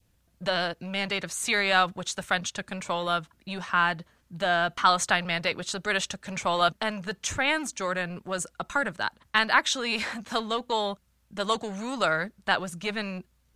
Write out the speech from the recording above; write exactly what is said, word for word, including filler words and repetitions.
the Mandate of Syria, which the French took control of. You had the Palestine Mandate, which the British took control of. And the Transjordan was a part of that. And actually, the local the local ruler that was given